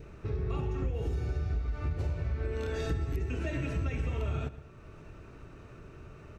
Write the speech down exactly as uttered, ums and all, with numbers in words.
After all, it's the safest place on earth.